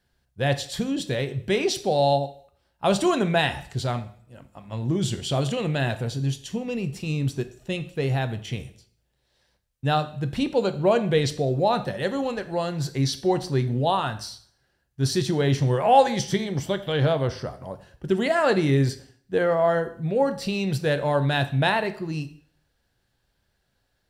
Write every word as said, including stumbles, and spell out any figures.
That's Tuesday. Baseball, I was doing the math because I'm, you know, I'm a loser. So I was doing the math. I said, there's too many teams that think they have a chance. Now, the people that run baseball want that. Everyone that runs a sports league wants the situation where all these teams think they have a shot. But the reality is there are more teams that are mathematically